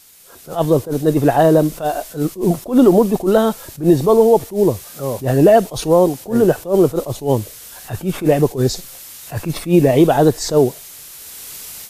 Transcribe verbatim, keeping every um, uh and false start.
افضل ثالث نادي في العالم، فكل الامور دي كلها بالنسبه له هو بطوله. أوه. يعني لاعب اسوان كل أوه. الاحترام لفريق اسوان، اكيد في لعيبه كويسه، اكيد في لعيبه عايزه تتسوق،